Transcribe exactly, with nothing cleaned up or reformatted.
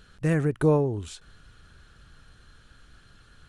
There it goes.